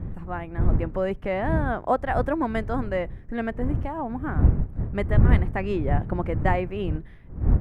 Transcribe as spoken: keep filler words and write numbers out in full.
estas vainas, o tiempo disque, ah, otra, otros momentos donde simplemente es disque, ah, vamos a meternos en esta guilla, como que dive in.